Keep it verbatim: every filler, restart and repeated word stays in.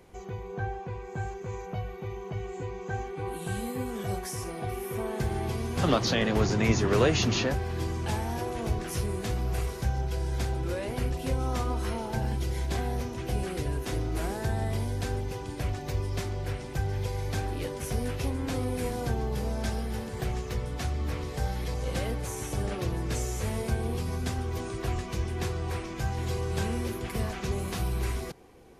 I'm not saying it was an easy relationship.